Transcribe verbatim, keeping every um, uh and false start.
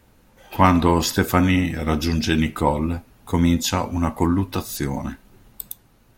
Quando Stephanie raggiunge Nicole, comincia una colluttazione.